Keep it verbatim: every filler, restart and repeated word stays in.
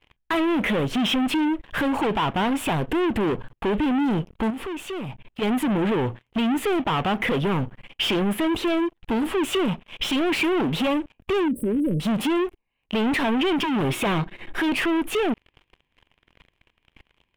安日可益生菌，呵护宝宝小肚肚，不便秘、不腹泻。原子母乳，零岁宝宝可用，使用三天不腹泻，使用十五天电子有益菌，临床认证有效，喝出健。